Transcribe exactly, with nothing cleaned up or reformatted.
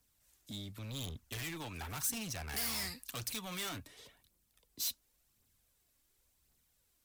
이분이 열일곱 남학생이잖아요. 네. 어떻게 보면